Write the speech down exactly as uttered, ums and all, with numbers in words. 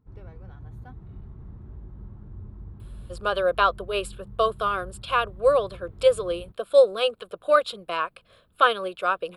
His mother about the waist with both arms, Tad whirled her dizzily the full length of the porch and back, finally dropping